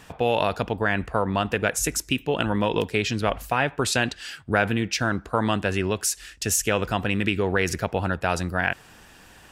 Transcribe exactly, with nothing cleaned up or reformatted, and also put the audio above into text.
a couple grand per month. They've got six people in remote locations, about five percent revenue churn per month as he looks to scale the company, maybe go raise a couple hundred thousand grand.